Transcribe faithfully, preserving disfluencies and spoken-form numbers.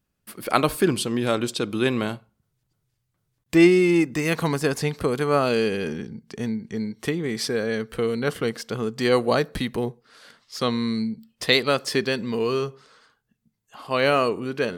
andre film, som I har lyst til at byde ind med? Det, det jeg kommer til at tænke på, det var øh, en, en tv-serie på Netflix, der hedder Dear White People, som taler til den måde højere uddannelse